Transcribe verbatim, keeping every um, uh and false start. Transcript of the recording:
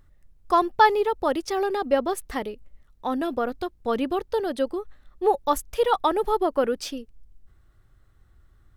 କମ୍ପାନୀର ପରିଚାଳନା ବ୍ୟବସ୍ଥାରେ ଅନବରତ ପରିବର୍ତ୍ତନ ଯୋଗୁଁ ମୁଁ ଅସ୍ଥିର ଅନୁଭବ କରୁଛି।